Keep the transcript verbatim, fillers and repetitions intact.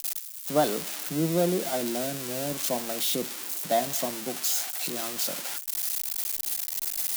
Well, usually I learn more from my ship than from books, she answered.